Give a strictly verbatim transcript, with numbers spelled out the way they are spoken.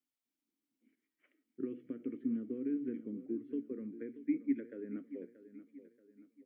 Los patrocinadores del concurso fueron Pepsi y la cadena Fox.